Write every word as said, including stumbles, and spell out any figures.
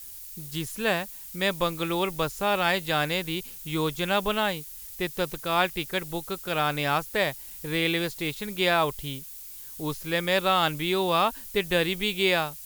जिसलै में बैंगलोर बस्सा राहें जाने दी योजना बनाई ते तत्काल टिकट बुक कराने आस्तै रेलवे स्टेशन गेआ उठी, उसलै में र्‌हान बी होआ ते डरी बी गेआ।